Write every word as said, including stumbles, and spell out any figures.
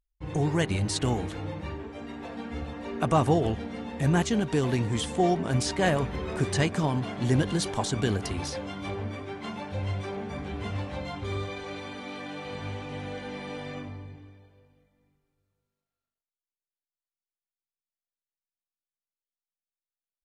already installed. Above all, imagine a building whose form and scale could take on limitless possibilities.